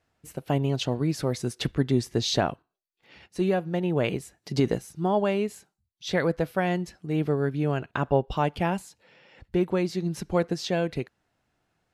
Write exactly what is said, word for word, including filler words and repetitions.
the financial resources to produce this show. So you have many ways to do this. Small ways, share it with a friend, leave a review on Apple Podcasts. Big ways you can support this show, take